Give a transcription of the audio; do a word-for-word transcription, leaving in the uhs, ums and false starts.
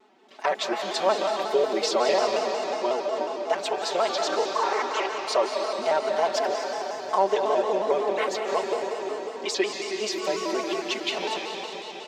Actually from Thailand, formerly Siam. Well, that's what the scientists call it. So, now that that's gone, our little local Rogan has a problem. You see, his favourite YouTube channel